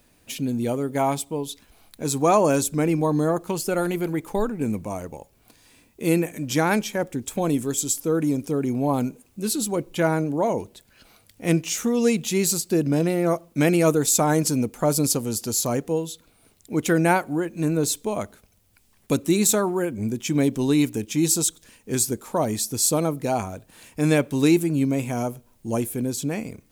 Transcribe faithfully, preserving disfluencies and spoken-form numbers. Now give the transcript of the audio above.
in the other Gospels, as well as many more miracles that aren't even recorded in the Bible. In John chapter twenty, verses thirty and thirty-one, this is what John wrote. And truly Jesus did many, many other signs in the presence of his disciples, which are not written in this book. But these are written that you may believe that Jesus is the Christ, the Son of God, and that believing you may have life in his name.